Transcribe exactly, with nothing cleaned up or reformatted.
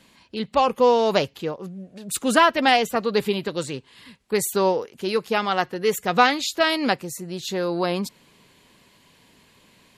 Il porco vecchio, scusate ma è stato definito così, questo che io chiamo alla tedesca Weinstein ma che si dice Weinstein.